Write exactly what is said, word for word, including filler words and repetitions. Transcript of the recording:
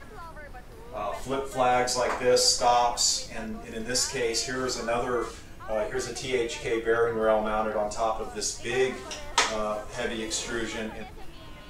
uh, flip flags like this, stops, and, and in this case, here's another, uh, here's a T H K bearing rail mounted on top of this big uh, heavy extrusion.